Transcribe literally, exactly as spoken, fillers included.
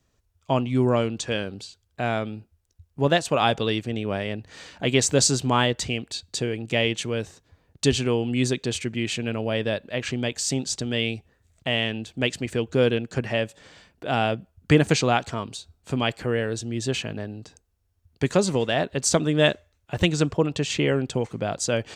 on your own terms. Um, well, that's what I believe anyway. And I guess this is my attempt to engage with digital music distribution in a way that actually makes sense to me and makes me feel good and could have uh, beneficial outcomes for my career as a musician. And because of all that, it's something that I think is important to share and talk about. So